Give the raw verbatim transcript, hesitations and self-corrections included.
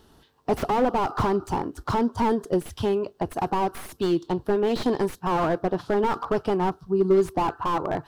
It's all about content. Content is king. It's about speed. Information is power, but if we're not quick enough, we lose that power.